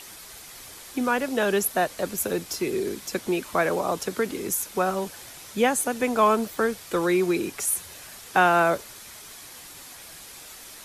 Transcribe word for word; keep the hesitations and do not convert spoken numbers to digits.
You might have noticed that episode two took me quite a while to produce. Well, yes, I've been gone for three weeks. Uh,